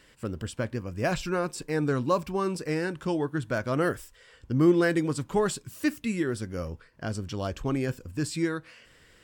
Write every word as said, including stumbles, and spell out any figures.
from the perspective of the astronauts and their loved ones and co-workers back on Earth. The moon landing was, of course, fifty years ago, as of July twentieth of this year,